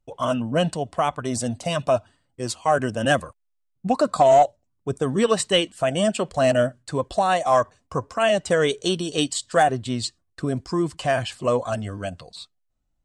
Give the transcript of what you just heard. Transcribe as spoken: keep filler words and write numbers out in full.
on rental properties in Tampa is harder than ever. Book a call with the Real Estate Financial Planner to apply our proprietary eighty-eight strategies to improve cash flow on your rentals.